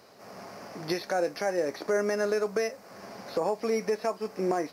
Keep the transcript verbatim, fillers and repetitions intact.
just gotta try to experiment a little bit. So hopefully this helps with my